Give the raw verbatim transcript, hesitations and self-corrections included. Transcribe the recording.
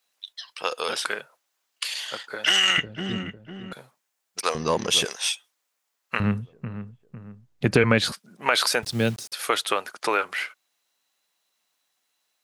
Ok. Ok. Lembro-me de algumas cenas. Uhum, uhum, uhum. Então, mais, mais recentemente, foste onde que te lembres?